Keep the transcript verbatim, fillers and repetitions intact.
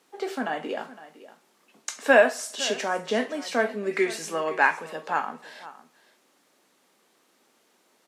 a different idea. First, she tried gently stroking the goose's lower back with her palm.